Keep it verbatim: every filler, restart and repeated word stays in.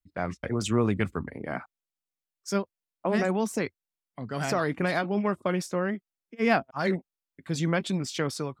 Um, it was really good for me. Yeah. So, oh, and I will say, oh, go ahead. Sorry, can I add one more funny story? Yeah, yeah. I because you mentioned this show Silicon